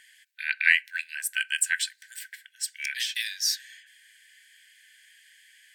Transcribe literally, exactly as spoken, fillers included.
I realized that that's actually perfect for this watch. It is.